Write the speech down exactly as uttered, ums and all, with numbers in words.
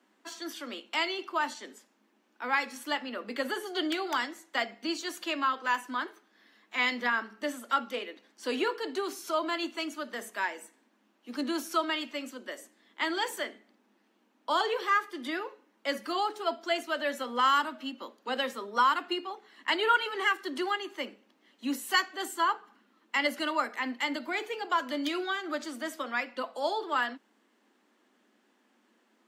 Questions for me? Any questions? All right, just let me know, because this is the new ones that these just came out last month, and um, this is updated. So you could do so many things with this, guys. You can do so many things with this. And listen, all you have to do is go to a place where there's a lot of people, where there's a lot of people, and you don't even have to do anything. You set this up, and it's going to work. And, and the great thing about the new one, which is this one, right? The old one,